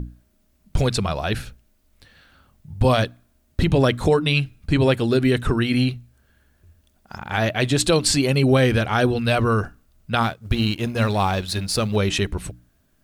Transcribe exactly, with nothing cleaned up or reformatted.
points of my life. But people like Courtney, people like Olivia Caridi, I, I just don't see any way that I will never not be in their lives in some way, shape, or form.